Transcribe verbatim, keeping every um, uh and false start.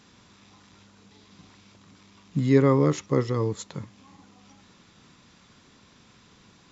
ералаш пожалуйста